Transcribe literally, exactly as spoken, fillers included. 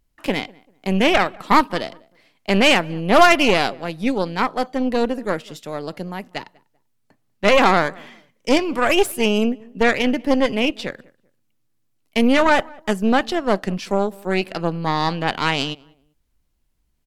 in it, and they are confident, and they have no idea why you will not let them go to the grocery store looking like that. They are embracing their independent nature. And you know what? As much of a control freak of a mom that I am,